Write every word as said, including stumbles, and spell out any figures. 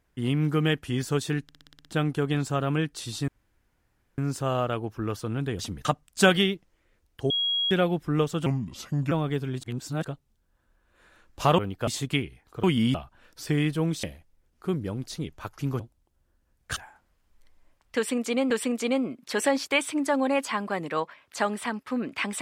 임금의 비서실장 격인 사람을 지신사라고 불렀었는데요. 갑자기 도라고 불러서 좀 생경하게 들리긴 쓰나까? 바로 그러니까 이 시기 그리고 이 세종시에 그 명칭이 바뀐 거죠. 도승진은 노승진은 조선시대 승정원의 장관으로 정삼품 당사